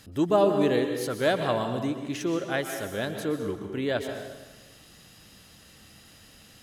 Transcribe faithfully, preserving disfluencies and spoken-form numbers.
दुबावविरयत सगळ्या भावांमदीं किशोर आयज सगळ्यांत चड लोकप्रिय आसा.